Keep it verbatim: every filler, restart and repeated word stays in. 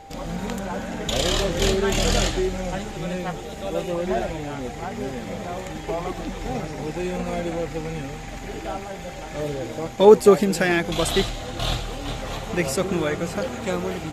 बहुत जोखिम छ यहाँको बस्ती देखिसक्नु भएको छ।